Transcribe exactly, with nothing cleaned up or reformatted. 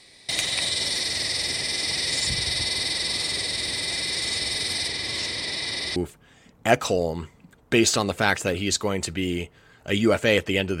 Ekholm, based on the fact that he's going to be a U F A at the end of